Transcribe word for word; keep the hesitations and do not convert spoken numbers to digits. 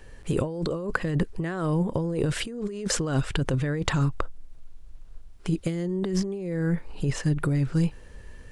The old oak had now only a few leaves left at the very top. "The end is near," he said gravely.